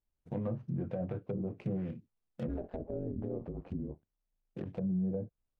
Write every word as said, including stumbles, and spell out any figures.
Uno, yo también recuerdo que en la casa de, de otro tío, él también era